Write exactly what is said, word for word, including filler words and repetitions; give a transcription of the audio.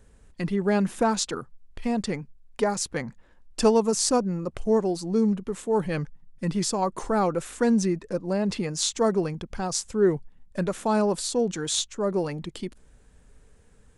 and he ran faster, panting, gasping, till of a sudden the portals loomed before him, and he saw a crowd of frenzied Atlanteans struggling to pass through, and a file of soldiers struggling to keep